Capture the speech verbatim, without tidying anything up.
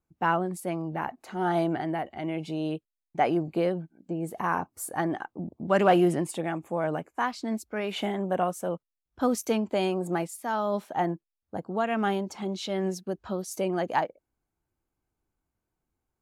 balancing that time and that energy that you give these apps. And what do I use Instagram for? Like fashion inspiration, but also posting things myself, and like, what are my intentions with posting? Like I,